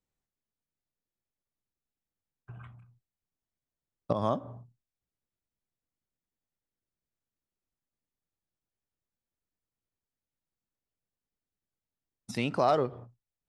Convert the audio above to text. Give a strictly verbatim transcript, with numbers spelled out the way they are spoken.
Aham. Sim, claro.